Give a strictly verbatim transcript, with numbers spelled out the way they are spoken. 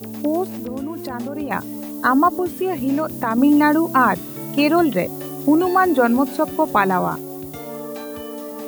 ᱯᱳᱥ ᱫᱷᱚᱱᱩ ᱪᱟᱸᱫᱳ ᱨᱮᱭᱟᱜ ᱟᱢᱵᱟᱵᱟᱹᱥᱤᱭᱟᱹ ᱦᱤᱞᱳᱜ ᱛᱟᱢᱤᱞᱱᱟᱲᱩ ᱟᱨ ᱠᱮᱨᱚᱞ ᱨᱮ ᱦᱚᱱᱩᱢᱟᱱ ᱡᱚᱱᱢᱳᱛᱥᱚᱵᱽ ᱠᱚ ᱯᱟᱞᱟᱣᱟ ᱾